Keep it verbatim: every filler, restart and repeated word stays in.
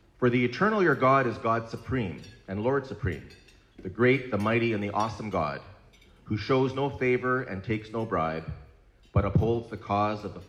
For the eternal your God is God supreme and Lord supreme, the great, the mighty, and the awesome God, who shows no favor and takes no bribe, but upholds the cause of the